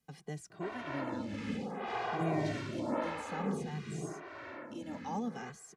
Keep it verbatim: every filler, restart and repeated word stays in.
of this COVID reality, where in some sense, you know, all of us